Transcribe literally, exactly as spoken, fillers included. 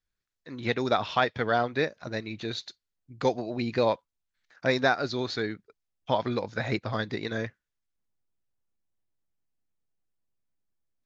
and you had all that hype around it, and then you just got what we got. I mean, that was also part of a lot of the hate behind it, you know.